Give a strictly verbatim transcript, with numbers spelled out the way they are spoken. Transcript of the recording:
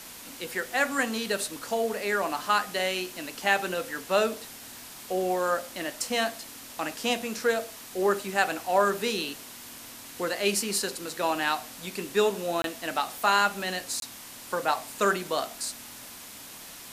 If you're ever in need of some cold air on a hot day in the cabin of your boat, or in a tent on a camping trip, or if you have an R V where the A C system has gone out, you can build one in about five minutes for about thirty bucks.